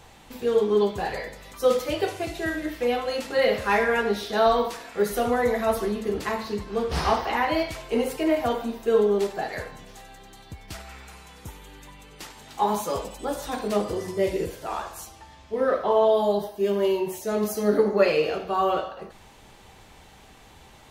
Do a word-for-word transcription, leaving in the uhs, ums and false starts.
feel a little better. So take a picture of your family, put it higher on the shelf or somewhere in your house where you can actually look up at it, and it's gonna help you feel a little better. Also, let's talk about those negative thoughts. We're all feeling some sort of way about